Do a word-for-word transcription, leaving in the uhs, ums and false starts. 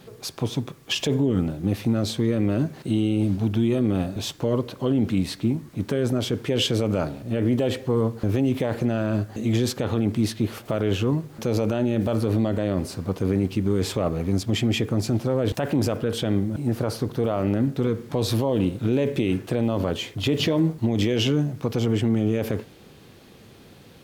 w sposób szczególny. My finansujemy i budujemy sport olimpijski i to jest nasze pierwsze zadanie. Jak widać po wynikach na Igrzyskach Olimpijskich w Paryżu, to zadanie bardzo wymagające, bo te wyniki były słabe, więc musimy się koncentrować takim zapleczem infrastrukturalnym, który pozwoli lepiej trenować dzieciom, młodzieży, po to, żebyśmy mieli efekt.